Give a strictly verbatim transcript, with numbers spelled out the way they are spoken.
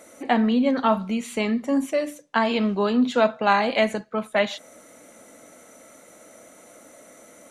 A million of these sentences I am going to apply as a professional